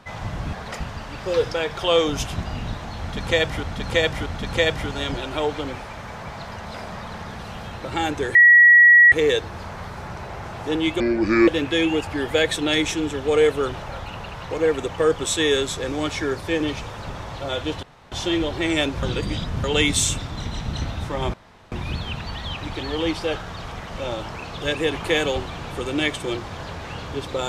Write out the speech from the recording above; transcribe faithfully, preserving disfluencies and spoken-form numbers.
You pull it back closed to capture, to capture, to capture them and hold them behind their head. Then you go ahead and do with your vaccinations or whatever, whatever the purpose is. And once you're finished, uh, just a single hand release from. You can release that uh, that head of cattle for the next one just by